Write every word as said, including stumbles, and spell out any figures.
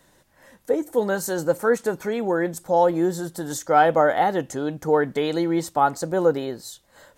Faithfulness is the first of three words Paul uses to describe our attitude toward daily responsibilities.